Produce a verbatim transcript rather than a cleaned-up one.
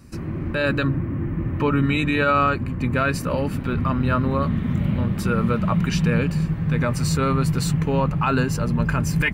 Äh, denn Bodomedia gibt den Geist auf am Januar und äh, wird abgestellt. Der ganze Service, der Support, alles. Also man kann es weg.